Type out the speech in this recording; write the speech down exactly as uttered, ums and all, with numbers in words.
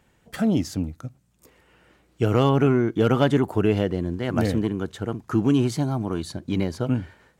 편이 있습니까? 여러를 여러 가지를 고려해야 되는데 말씀드린 네. 것처럼 그분이 희생함으로 인해서 음.